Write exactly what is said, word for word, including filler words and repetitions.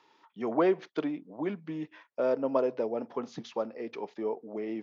Your wave three will be uh, no matter the one point six one eight of your wave